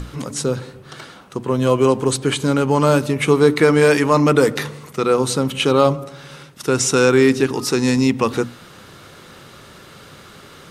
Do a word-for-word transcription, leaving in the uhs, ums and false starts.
Ať se to pro něho bylo prospěšné nebo ne. Tím člověkem je Ivan Medek, kterého jsem včera v té sérii těch ocenění plaket